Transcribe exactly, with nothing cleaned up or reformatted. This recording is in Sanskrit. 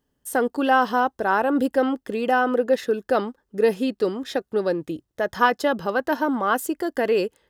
सङ्कुलाः प्रारम्भिकं क्रीडामृगशुल्कं ग्रहीतुं शक्नुवन्ति, तथा च भवतः मासिक करे